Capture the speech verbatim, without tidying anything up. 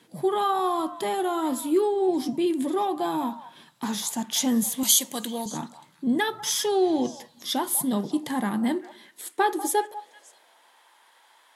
Hurra, teraz, już, bij wroga! Aż zatrzęsła się podłoga. Naprzód! Wrzasnął i taranem wpadł w zap...